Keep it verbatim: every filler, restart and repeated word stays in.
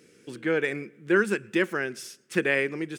is good. And there's a difference today. Let me just